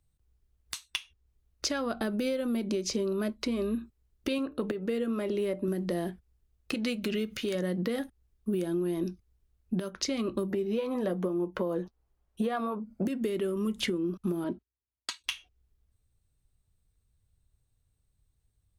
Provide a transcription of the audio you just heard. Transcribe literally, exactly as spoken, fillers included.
Cawa abiro me odiechieng' matin piny obibedo maliet mada ki digri piero adek wi ang'wen, dok ceng obirieny labongo pol, yamo bibedo mucung mot.